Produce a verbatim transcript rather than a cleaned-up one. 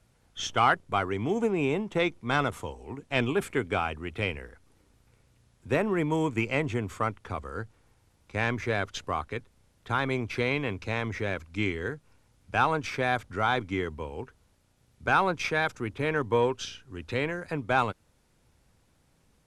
Start by removing the intake manifold and lifter guide retainer. Then remove the engine front cover, camshaft sprocket, timing chain and camshaft gear, balance shaft drive gear bolt, balance shaft retainer bolts, retainer and balance.